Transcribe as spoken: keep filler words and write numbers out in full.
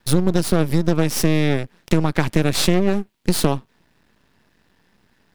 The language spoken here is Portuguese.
O resumo da sua vida vai ser ter uma carteira cheia e só.